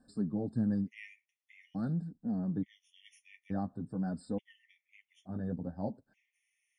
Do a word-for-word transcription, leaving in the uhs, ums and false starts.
goaltending and uh, they opted for Matt Stover, unable to help.